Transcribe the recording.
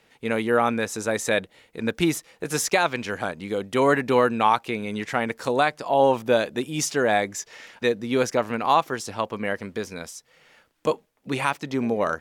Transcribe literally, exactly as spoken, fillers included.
You know, you're on this, as I said in the piece, it's a scavenger hunt. You go door to door knocking, and you're trying to collect all of the, the Easter eggs that the U S government offers to help American business. But we have to do more.